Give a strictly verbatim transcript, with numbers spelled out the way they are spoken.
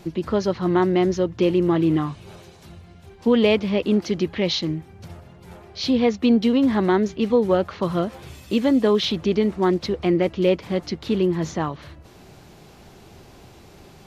because of her mum Mamzob Deli Molina, who led her into depression. She has been doing her mum's evil work for her, even though she didn't want to, and that led her to killing herself.